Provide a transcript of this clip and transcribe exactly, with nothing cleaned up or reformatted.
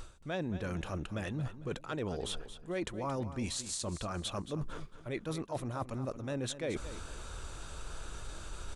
Men don't hunt men, but animals. Great wild beasts sometimes hunt them, and it doesn't often happen that the men escape.